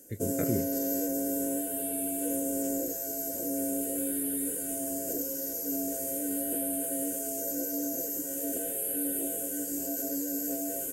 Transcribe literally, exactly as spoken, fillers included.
que contarles.